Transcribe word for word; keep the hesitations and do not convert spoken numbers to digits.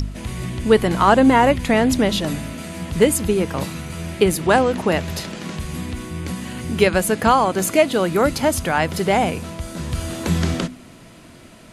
With an automatic transmission, this vehicle is well equipped. Give us a call to schedule your test drive today.